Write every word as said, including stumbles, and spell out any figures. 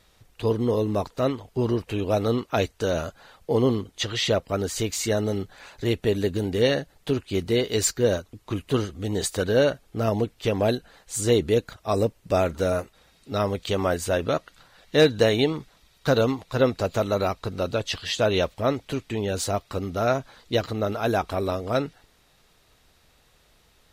torunu olmaktan gurur duyganın ayttı. Onun çıkış yapkanı Seksiya'nın rehberliginde Türkiye'de eski kültür ministeri Namık Kemal Zeybek alıp bardı. Namık Kemal Zeybek her daim Kırım, Kırım Tatarları hakkında da çıkışlar yapkan, Türk dünyası hakkında yakından alakalangan